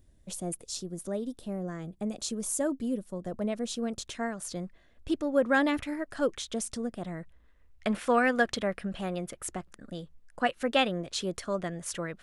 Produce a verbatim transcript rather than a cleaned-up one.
says that she was Lady Caroline and that she was so beautiful that whenever she went to Charleston, people would run after her coach just to look at her. And Flora looked at her companions expectantly, quite forgetting that she had told them the story before.